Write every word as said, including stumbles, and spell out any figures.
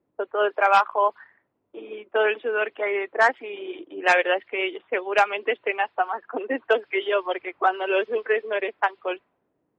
todo el trabajo y todo el sudor que hay detrás y, y la verdad es que seguramente estén hasta más contentos que yo, porque cuando lo sufres no eres tan consciente